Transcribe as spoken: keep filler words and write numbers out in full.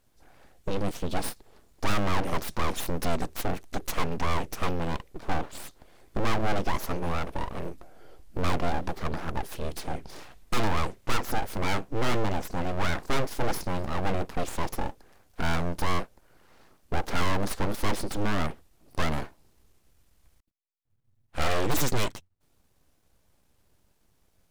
Even if you just download Headspace and do the, the ten day, ten minute course, you might really get something out of it, and maybe it'll become a habit for you too. Anyway, that's it for now. Nine minutes nearly. Wow, thanks for listening. I really appreciate it. And uh, we'll carry on this conversation tomorrow. Bye now. Hey, this is Nick.